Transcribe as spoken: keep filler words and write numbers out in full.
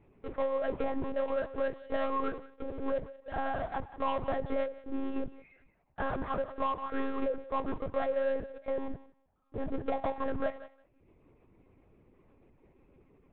Before I can know it was so with uh, a small budget, we um, have a small crew of small group of players, and this is that kind of